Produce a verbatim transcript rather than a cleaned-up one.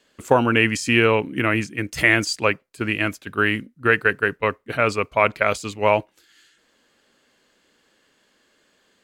former Navy SEAL. You know, he's intense, like to the nth degree. Great, great, great book. Has a podcast as well.